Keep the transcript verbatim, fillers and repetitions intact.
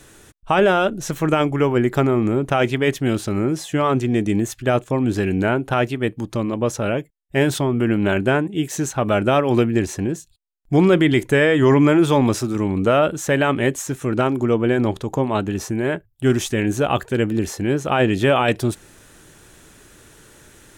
Hala Sıfırdan Globali kanalını takip etmiyorsanız şu an dinlediğiniz platform üzerinden takip et butonuna basarak en son bölümlerden ilk siz haberdar olabilirsiniz. Bununla birlikte yorumlarınız olması durumunda selam et sıfırdan globale nokta com adresine görüşlerinizi aktarabilirsiniz. Ayrıca iTunes